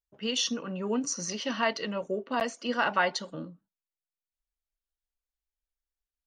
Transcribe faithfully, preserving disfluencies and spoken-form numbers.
Der Europäischen Union zur Sicherheit in Europa ist ihre Erweiterung.